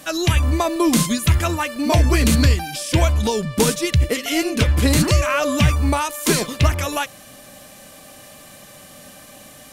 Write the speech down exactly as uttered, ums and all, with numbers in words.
I like my movies like I like my women. Short, low budget, and independent. I like my film like I like